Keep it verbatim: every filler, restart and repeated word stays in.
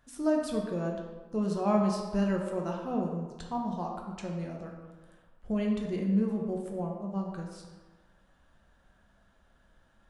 His legs were good, though his arm is better for the hoe than the tomahawk, returned the other, pointing to the immovable form of Uncas.